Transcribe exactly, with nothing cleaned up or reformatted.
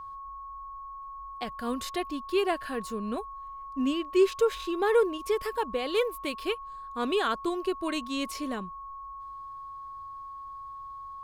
অ্যাকাউন্টটা টিকিয়ে রাখার জন্য নির্দিষ্ট সীমারও নীচে থাকা ব্যালেন্স দেখে আমি আতঙ্কে পড়ে গিয়েছিলাম।